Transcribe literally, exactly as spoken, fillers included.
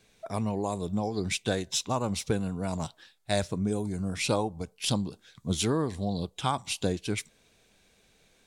I know a lot of the northern states, a lot of them spending around a half a million or so, but some Missouri is one of the top states. There's